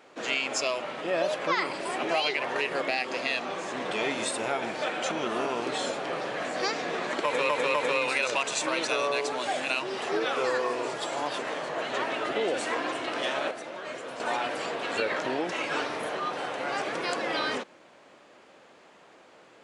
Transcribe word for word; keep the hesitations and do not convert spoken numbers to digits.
Gene, so yeah, that's pretty. I'm probably going to breed her back to him. I used to have two of those. Hopefully, hopefully, hopefully we'll get a bunch of stripes out of the next one, you know? Two of those. Awesome. Cool. Is that cool?